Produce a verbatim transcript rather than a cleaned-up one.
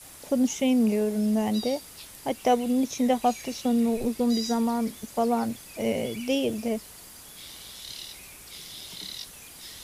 konuşayım diyorum ben de. Hatta bunun için de hafta sonu uzun bir zaman falan e, değil de